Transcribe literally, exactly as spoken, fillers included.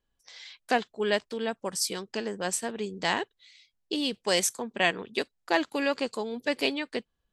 Calcula tú la porción que les vas a brindar y puedes comprar un. Yo calculo que con un pequeño que